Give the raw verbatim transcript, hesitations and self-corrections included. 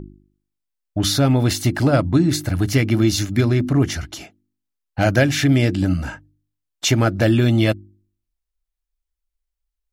У самого стекла быстро, вытягиваясь в белые прочерки, а дальше медленно. Чем отдаленнее